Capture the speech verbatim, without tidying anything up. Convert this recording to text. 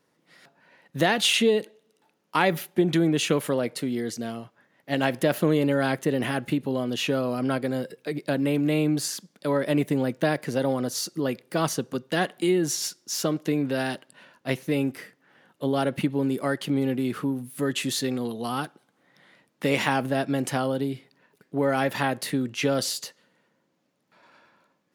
That shit, I've been doing the show for like two years now, and I've definitely interacted and had people on the show. I'm not going to uh, name names or anything like that because I don't want to like gossip, but that is something that I think a lot of people in the art community who virtue signal a lot, they have that mentality where I've had to just